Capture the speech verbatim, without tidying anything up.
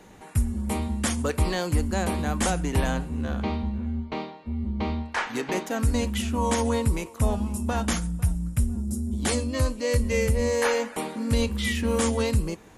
But now you're gone to Babylon. You better make sure when me come back, you know the day. Make sure when me